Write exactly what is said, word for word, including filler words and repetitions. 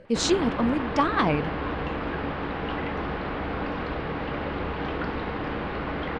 if she had only died.